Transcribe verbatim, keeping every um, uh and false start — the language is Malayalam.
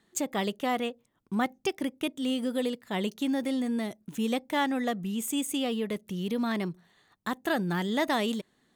മികച്ച കളിക്കാരെ മറ്റ് ക്രിക്കറ്റ് ലീഗുകളിൽ കളിക്കുന്നതിൽ നിന്ന് വിലക്കാനുള്ള ബി.സി.സി.ഐ.യുടെ തീരുമാനം അത്ര നല്ലതായില്ല.